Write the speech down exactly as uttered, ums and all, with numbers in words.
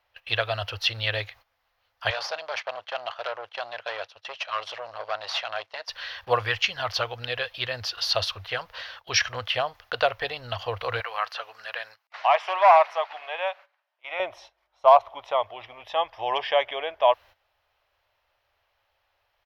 իրականացուցին երեկ Հայաստանի պաշտպանության նախարարության ներկայացուցիչ Արզրուն Հովհաննեսյան հայտնեց, որ վերջին հարձակումները իրենց սասկությամբ, ուշքնությամբ կտարբերին նախորդ օրերու հարձակումներեն։ Այսօրվա հարձակումները իրենց սաստկությամբ, ուժգնությամբ որոշակիորեն